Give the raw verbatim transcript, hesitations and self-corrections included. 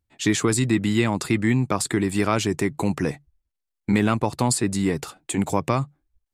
J'ai choisi des billets en tribune parce que les virages étaient complets. Mais l'important c'est d'y être, tu ne crois pas ?